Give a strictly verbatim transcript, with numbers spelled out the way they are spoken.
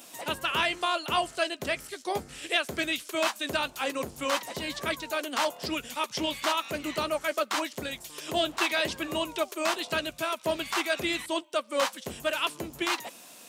Hast du einmal auf deinen Text geguckt? Erst bin ich vierzehn, dann einundvierzig. Ich reiche deinen Hauptschulabschluss nach, wenn du da noch einmal durchblickst. Und Digga, ich bin unterwürdig. Deine Performance, Digga, die ist unterwürfig. Bei der Affenbeat